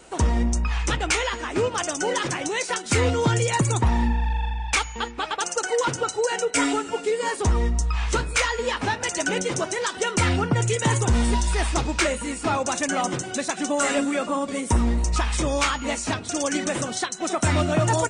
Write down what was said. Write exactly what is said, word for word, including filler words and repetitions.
Madam Mela kayu, Madam Mula kayu, we sang sunu alieso. Aku aku aku enu kakon bukireso. Sociali a fait mettre des métiers côté la bien ma bonne qui maison. C'est pas pour plaisir, soit au passion love. Mais chaque jour on est pour your complice. Chaque jour adresse, chaque jour livraison, chaque poche au canon de your